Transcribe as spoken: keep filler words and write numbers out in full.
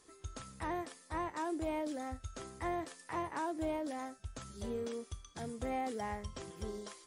A, a umbrella. A, a umbrella. U, umbrella. V,